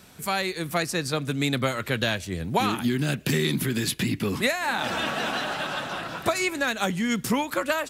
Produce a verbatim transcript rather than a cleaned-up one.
If I if I said something mean about a Kardashian, why? You're, you're not paying for this, people. Yeah. But even then, are you pro-Kardashian?